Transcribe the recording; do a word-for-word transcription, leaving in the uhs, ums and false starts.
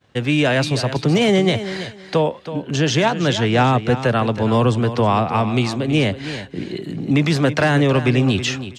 vy a ja som sa potom... Nie, nie, nie. To, že žiadne, že ja, Peter alebo Noro sme to a, a my sme... Nie. My by sme traja neurobili nič.